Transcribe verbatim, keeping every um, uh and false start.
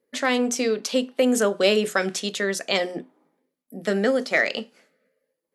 trying to take things away from teachers and the military.